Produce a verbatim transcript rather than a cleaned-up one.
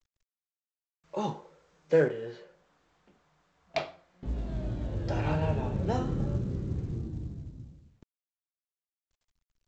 Oh, there it is. Da da da da da.